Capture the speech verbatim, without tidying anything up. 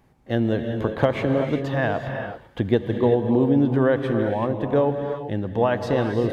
and the percussion of the tap to get the gold moving the direction you want it to go, and the black sand loose.